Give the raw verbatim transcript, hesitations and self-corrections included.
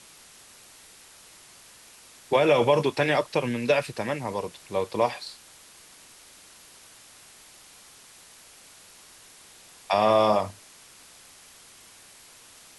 ولو برضو تانية اكتر من ضعف تمنها برضو لو تلاحظ. اه